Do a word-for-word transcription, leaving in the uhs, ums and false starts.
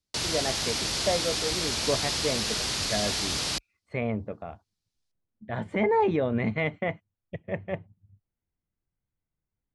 じゃなくて、自治体ごとにごひゃくえんとかチャージ、せんえんとか出せないよね。